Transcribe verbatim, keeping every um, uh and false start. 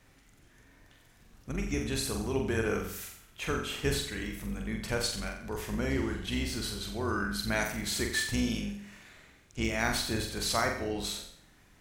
Let me give just a little bit of church history from the New Testament. We're familiar with Jesus' words, Matthew sixteen. He asked his disciples,